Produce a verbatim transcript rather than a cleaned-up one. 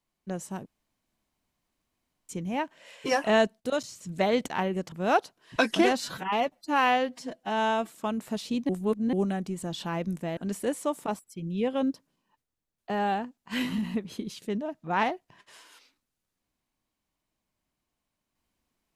das ein bisschen her, Ja. äh, durchs Weltall getragen wird. Und Okay. er schreibt halt äh, von verschiedenen Bewohnern dieser Scheibenwelt. Und es ist so faszinierend, äh, wie ich finde, weil